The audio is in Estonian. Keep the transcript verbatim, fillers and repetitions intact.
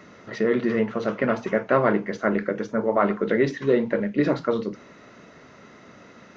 See üldise info saab kenasti kätte avalikest allikatest nagu avalikud registrid ja internet. Lisaks kasutatakse